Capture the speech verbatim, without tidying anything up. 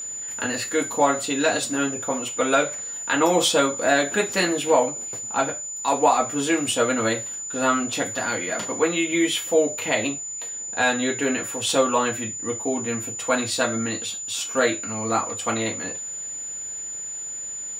and it's good quality, let us know in the comments below. And also, uh, good thing as well, I've, I, well, I presume so anyway, because I haven't checked it out yet, but when you use four K, and you're doing it for so long, if you're recording for twenty-seven minutes straight and all that, or twenty-eight minutes,